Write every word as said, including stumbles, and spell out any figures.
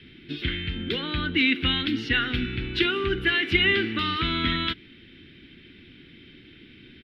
我的方向就在前方。